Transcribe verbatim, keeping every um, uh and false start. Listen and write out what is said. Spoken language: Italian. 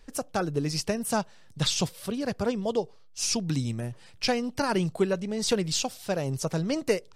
tale dell'esistenza da soffrire però in modo sublime, cioè entrare in quella dimensione di sofferenza talmente